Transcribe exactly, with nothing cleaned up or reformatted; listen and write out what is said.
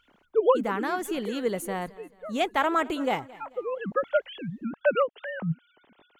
இது அனாவசிய லீவ் இல்ல சார். ஏன் தர மாட்டீங்க?